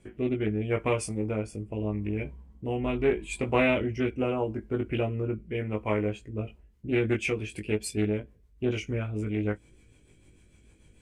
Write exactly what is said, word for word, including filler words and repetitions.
bekliyordu beni, yaparsın edersin falan diye. Normalde işte bayağı ücretler aldıkları planları benimle paylaştılar. Birebir çalıştık hepsiyle. Yarışmaya hazırlayacak